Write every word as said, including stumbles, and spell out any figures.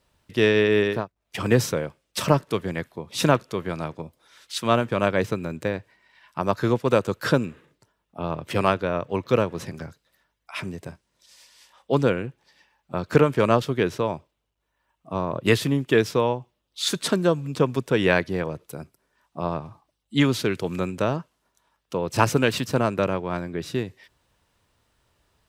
이게 변했어요. 철학도 변했고 신학도 변하고 수많은 변화가 있었는데 아마 그것보다 더 큰 어, 변화가 올 거라고 생각합니다. 오늘 어, 그런 변화 속에서 어, 예수님께서 수천 년 전부터 이야기해왔던 어, 이웃을 돕는다, 또 자선을 실천한다라고 하는 것이